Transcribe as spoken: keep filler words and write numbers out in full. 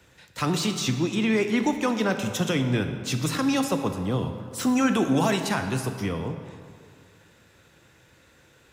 당시 지구 일 위에 일곱 경기나 뒤쳐져 있는 지구 삼 위였었거든요. 승률도 오 할이 채 안 됐었고요.